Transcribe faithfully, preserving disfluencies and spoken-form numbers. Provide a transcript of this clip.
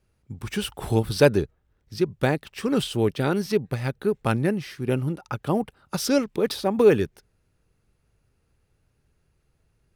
بہٕ چھس خوفزدہ ز بینک چھنہٕ سوچان ز بہٕ ہیکہٕ پننین شرین ہند اکاونٹ اصل پٲٹھۍ سنبھٲلتھ۔